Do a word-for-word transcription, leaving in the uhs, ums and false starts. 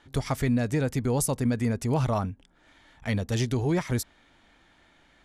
تحف نادرة بوسط مدينة وهران، أين تجده يحرس